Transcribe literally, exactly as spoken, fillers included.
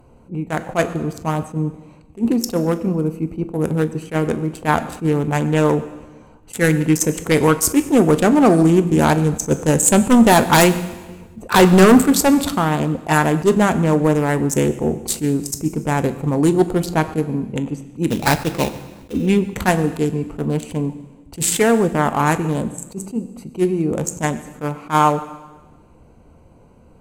you got quite the response, and I think you're still working with a few people that heard the show that reached out to you, and I know, Sharon, you do such great work. Speaking of which, I'm going to leave the audience with this, something that I, I've known for some time, and I did not know whether I was able to speak about it from a legal perspective and, and just even ethical. You kindly gave me permission to share with our audience, just to, to give you a sense for how